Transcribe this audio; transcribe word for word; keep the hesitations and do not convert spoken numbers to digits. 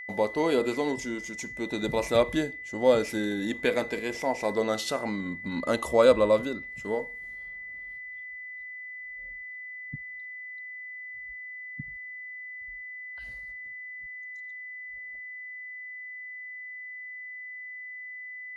En bateau, il y a des zones où tu, tu- tu peux te déplacer à pied, tu vois, et c'est hyper intéressant, ça donne un charme mm, incroyable à la ville, tu vois.